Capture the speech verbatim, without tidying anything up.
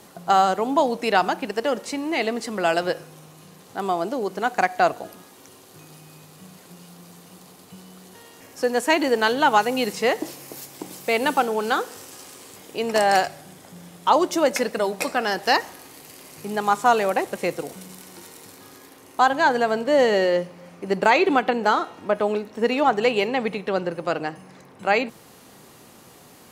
ரொம்ப ஊற்றிடாமல் கிட்டத்தட்ட ஒரு சின்ன எலுமிச்சம்பழ அளவு நம்ம வந்து ஊற்றினா கரெக்டாக இருக்கும். ஸோ இந்த சைடு இது நல்லா வதங்கிருச்சு. இப்போ என்ன பண்ணுவோன்னா இந்த அவுச்சு வச்சுருக்கிற உப்பு கணத்தை இந்த மசாலையோடு இப்போ சேர்த்துருவோம். பாருங்கள், அதில் வந்து இது ட்ரைடு மட்டன் தான், பட் உங்களுக்கு தெரியும் அதில் எண்ணெய் விட்டுக்கிட்டு வந்திருக்கு பாருங்கள். ட்ரைட்